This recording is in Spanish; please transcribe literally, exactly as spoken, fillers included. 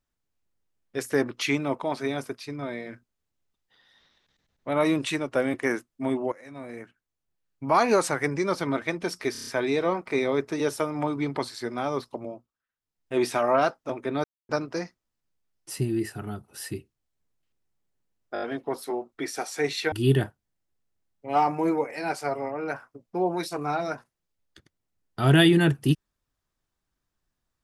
Este chino, ¿cómo se llama este chino? Eh, bueno, hay un chino también que es muy bueno. Eh. Varios argentinos emergentes que salieron que ahorita ya están muy bien posicionados, como el Bizarrap, aunque no es cantante, Sí, Bizarrap, sí. también con su Pizza Session. Gira. Ah, muy buena esa rola, estuvo muy sonada. Ahora hay un artista